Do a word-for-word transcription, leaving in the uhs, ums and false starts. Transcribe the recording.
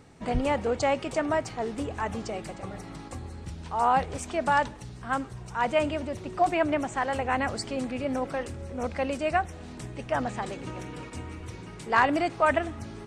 धनिया दो चाय के चम्मच, हल्दी आधी चाय का चम्मच। और इसके बाद हम आ जाएंगे जो टिक्कों पे हमने मसाला लगाना है उसके इंग्रेडिएंट नोट कर नोट कर लीजिएगा। टिक्का मसाले के लिए लाल मिर्च पाउडर,